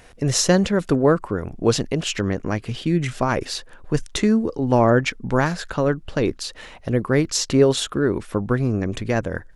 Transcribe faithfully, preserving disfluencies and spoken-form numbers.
In the center of the workroom was an instrument like a huge vise, with two large brass-colored plates and a great steel screw for bringing them together.